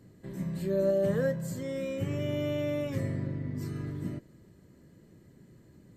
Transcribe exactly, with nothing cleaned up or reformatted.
Dry your tears.